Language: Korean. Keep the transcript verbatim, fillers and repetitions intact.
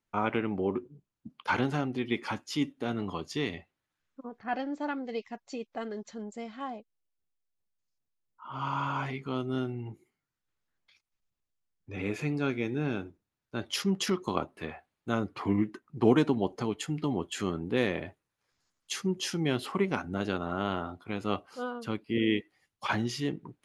나를 모르 다른 사람들이 같이 있다는 거지? 어, 다른 사람들이 같이 있다는 전제하에. 아, 이거는 내 생각에는 난 춤출 것 같아. 난 돌, 노래도 못하고 춤도 못 추는데 춤추면 소리가 안 나잖아. 그래서 어, 저기 관심,